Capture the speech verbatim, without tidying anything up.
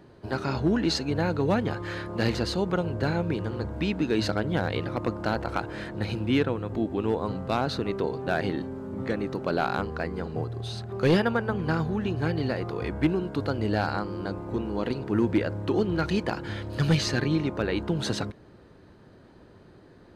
nakahuli sa ginagawa niya dahil sa sobrang dami ng nagbibigay sa kanya ay nakapagtataka na hindi raw napupuno ang baso nito dahil ganito pala ang kanyang modus. Kaya naman nang nahuli nga nila ito, eh binuntutan nila ang nagkunwaring pulubi at doon nakita na may sarili pala itong sasakyan.